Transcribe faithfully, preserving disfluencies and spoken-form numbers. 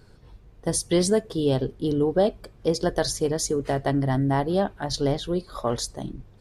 Després de Kiel i Lübeck, és la tercera ciutat en grandària a Slesvig-Holstein.